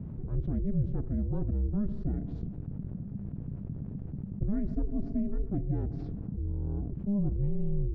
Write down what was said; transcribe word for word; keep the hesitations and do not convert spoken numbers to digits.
I'm sorry, Hebrews chapter eleven and verse six. A very simple statement, but yet full of meaning.